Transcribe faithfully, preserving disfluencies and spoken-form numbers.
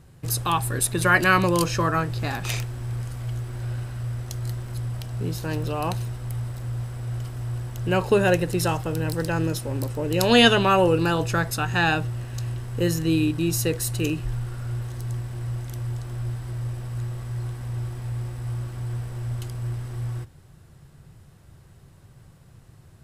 offers, because right now I'm a little short on cash. These things off. No clue how to get these off. I've never done this one before. The only other model with metal trucks I have is the D six T.